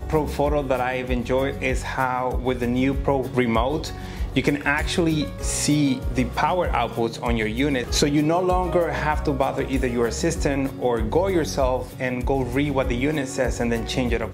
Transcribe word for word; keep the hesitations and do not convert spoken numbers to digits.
Profoto that I've enjoyed is how with the new Pro Remote, you can actually see the power outputs on your unit. So you no longer have to bother either your assistant or go yourself and go read what the unit says and then change it up.